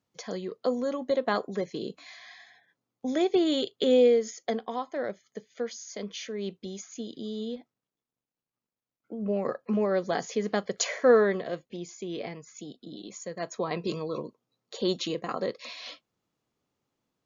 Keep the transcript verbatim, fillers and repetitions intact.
tell you a little bit about Livy. Livy is an author of the first century B C E, more, more or less. He's about the turn of B C and C E, so that's why I'm being a little cagey about it.